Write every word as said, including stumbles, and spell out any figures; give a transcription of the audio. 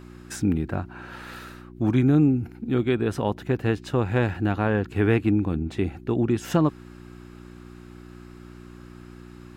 있습니다. 우리는 여기에 대해서 어떻게 대처해 나갈 계획인 건지, 또 우리 수산업